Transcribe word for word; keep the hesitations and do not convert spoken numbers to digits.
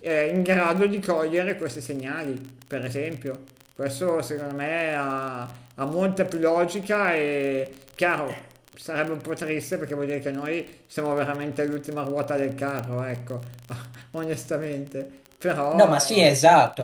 eh, in grado di cogliere questi segnali, per esempio. Questo secondo me ha, ha molta più logica e chiaro. Sarebbe un po' triste perché vuol dire che noi siamo veramente all'ultima ruota del carro, ecco, onestamente. Però... No, ma sì, esatto.